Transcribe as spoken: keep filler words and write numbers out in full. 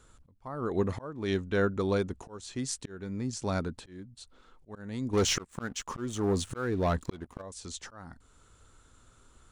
A pirate would hardly have dared to lay the course he steered in these latitudes, where an English or French cruiser was very likely to cross his track.